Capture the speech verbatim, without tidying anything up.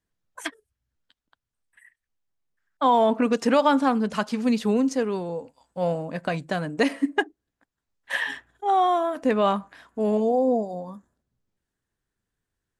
어, 그리고 들어간 사람들 다 기분이 좋은 채로, 어, 약간 있다는데? 아, 대박. 오,